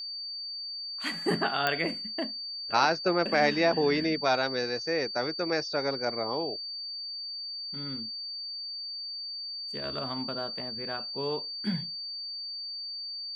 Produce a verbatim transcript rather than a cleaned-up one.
हार गए। आज तो मैं पहेलियां हो ही नहीं पा रहा मेरे से, तभी तो मैं स्ट्रगल कर रहा हूँ। हम्म। चलो हम बताते हैं फिर आपको।